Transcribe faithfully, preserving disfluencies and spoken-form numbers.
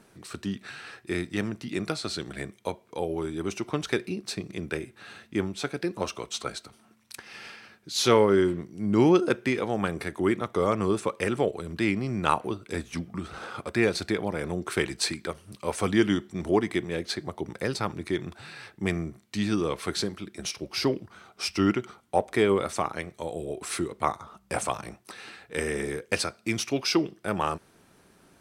Fordi øh, jamen, de ændrer sig simpelthen. Og, og øh, hvis du kun skal én ting en dag, jamen, så kan den også godt stresse dig. Så øh, noget af der, hvor man kan gå ind og gøre noget for alvor, jamen, det er inde i navet af hjulet. Og det er altså der, hvor der er nogle kvaliteter. Og for lige at løbe den hurtigt igennem, jeg har ikke tænkt mig at gå dem alle sammen igennem, men de hedder for eksempel instruktion, støtte, opgaveerfaring og overførbar erfaring. Øh, altså instruktion er meget